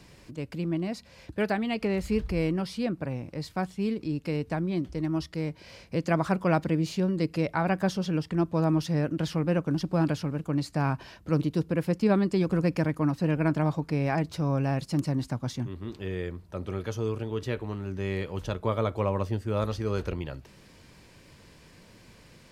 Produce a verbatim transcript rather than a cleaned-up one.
de crímenes, pero también hay que decir que no siempre es fácil y que también tenemos que eh, trabajar con la previsión de que habrá casos en los que no podamos eh, resolver o que no se puedan resolver con esta prontitud. Pero efectivamente yo creo que hay que reconocer el gran trabajo que ha hecho la Ertzaintza en esta ocasión. Uh-huh. eh, tanto en el caso de Urringoetxea como en el de Otxarkoaga, la colaboración ciudadana ha sido determinante.